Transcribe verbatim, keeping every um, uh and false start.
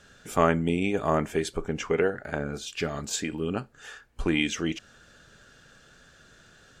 Find me on Facebook and Twitter as John C. Luna. Please reach